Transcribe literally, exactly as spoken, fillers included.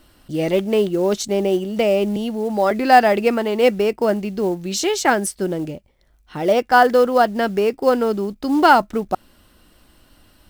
ಎರಡ್ನೇ ಯೋಚ್ನೆನೇ ಇಲ್ದೇ ನೀವು ಮಾಡ್ಯುಲರ್ ಅಡ್ಗೆಮನೆನೇ ಬೇಕು ಅಂದಿದ್ದು ವಿಶೇಷ ಅನ್ಸ್ತು ನಂಗೆ. ಹಳೇ ಕಾಲ್ದೋರು ಅದ್ನ ಬೇಕು ಅನ್ನೋದು ತುಂಬಾ ಅಪ್ರೂಪ.